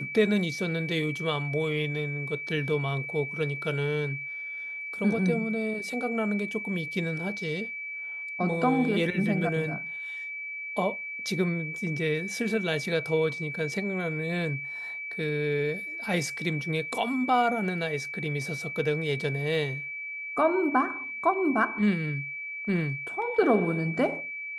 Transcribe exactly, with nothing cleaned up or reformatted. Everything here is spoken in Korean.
그때는 있었는데 요즘 안 보이는 것들도 많고 그러니까는 그런 것 응응. 때문에 생각나는 게 조금 있기는 하지. 어떤 뭐 게 예를 좀 생각이 들면은 나? 어 지금 이제 슬슬 날씨가 더워지니까 생각나는 그 아이스크림 중에 껌바라는 아이스크림이 있었었거든 예전에. 껌바? 껌바? 음, 음. 처음 들어보는데?